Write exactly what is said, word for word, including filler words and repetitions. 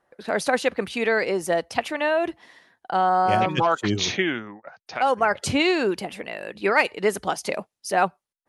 our Starship computer is a Tetranode. Um, yeah, Mark two. two oh, Mark two Tetranode. You're right. It is a plus two. So